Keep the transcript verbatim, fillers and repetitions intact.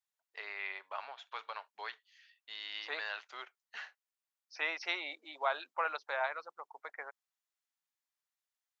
eh, vamos, pues bueno, voy y sí. me da el tour. Sí, sí, igual por el hospedaje no se preocupe que